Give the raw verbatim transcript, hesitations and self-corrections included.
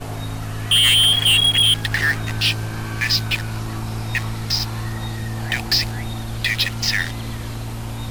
Package. Messenger.